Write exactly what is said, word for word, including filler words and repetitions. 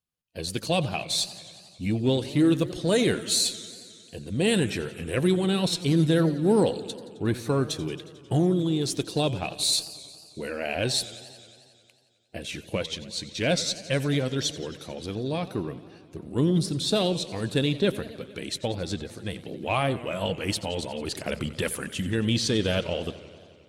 as the clubhouse. You will hear the players and the manager and everyone else in their world refer to it only as the clubhouse, whereas, as your question suggests, every other sport calls it a locker room. The rooms themselves aren't any different, but baseball has a different name. Well, why? Well, baseball's always got to be different. You hear me say that all the